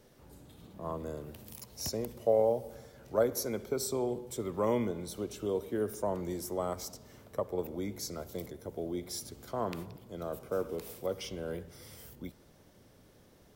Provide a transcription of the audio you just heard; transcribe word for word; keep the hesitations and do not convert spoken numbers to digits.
Amen. Saint Paul writes an epistle to the Romans, which we'll hear from these last couple of weeks, and I think a couple of weeks to come in our prayer book lectionary. We